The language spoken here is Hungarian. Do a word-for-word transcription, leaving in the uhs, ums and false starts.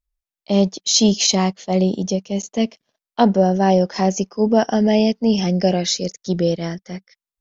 Egy síkság felé igyekeztek, abba a vályogházikóba, amelyet néhány garasért kibéreltek.